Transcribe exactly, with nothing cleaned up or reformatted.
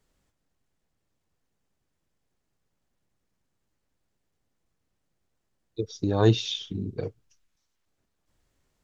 نفسي أعيش